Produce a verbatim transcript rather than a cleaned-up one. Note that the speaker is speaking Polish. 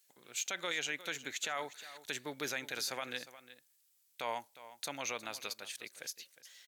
z czego, jeżeli ktoś by chciał, ktoś byłby zainteresowany, to co może od nas dostać w tej kwestii.